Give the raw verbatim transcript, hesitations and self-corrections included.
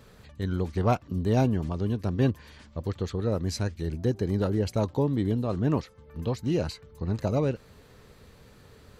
En lo que va de año, Madoño también ha puesto sobre la mesa que el detenido había estado conviviendo al menos dos días con el cadáver.